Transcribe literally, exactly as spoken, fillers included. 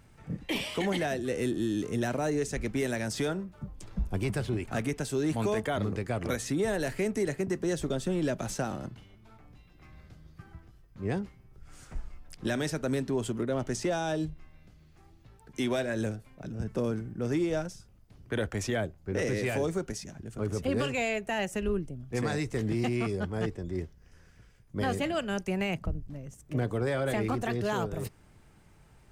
¿Cómo es la, la, la, la radio esa que piden la canción? Aquí está su disco. Aquí está su disco. Monte Carlo. Monte Carlo. Recibían a la gente y la gente pedía su canción y la pasaban. ¿Mirá? La Mesa también tuvo su programa especial. Igual a los, a los de todos los días. Pero especial. Pero eh, especial. Fue, hoy fue especial. Hoy fue hoy especial. Sí, porque está, es el último. Es sí. más distendido, es más distendido. Me, no, si algo no tiene... Es, es, me acordé ahora se que han contracturado, pero...